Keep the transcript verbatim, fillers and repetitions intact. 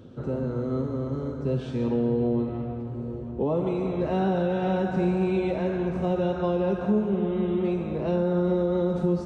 تنتشرون ومن آياته أن خلق لكم من أنفسكم